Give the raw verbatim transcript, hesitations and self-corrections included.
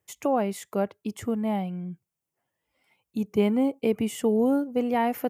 historisk godt i turneringen. I denne episode vil jeg fortælle